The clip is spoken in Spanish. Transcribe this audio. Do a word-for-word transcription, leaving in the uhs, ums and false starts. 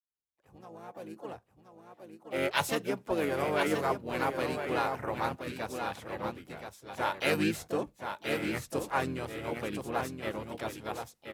Es una buena película. Es una buena película. Eh, hace tiempo que yo no veo una buena película romántica slash romántica. O sea, he visto, o sea, he visto años no películas eróticas.